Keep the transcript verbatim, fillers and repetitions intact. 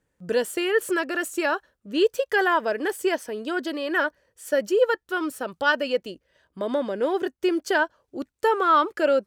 ब्रसेल्स्नगरस्य वीथिकला वर्णस्य संयोजनेन सजीवत्वं सम्पादयति, मम मनोवृत्तिं च उत्तमां करोति।